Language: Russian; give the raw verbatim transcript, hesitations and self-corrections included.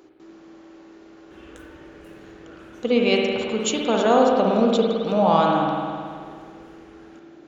привет включи пожалуйста мультик моана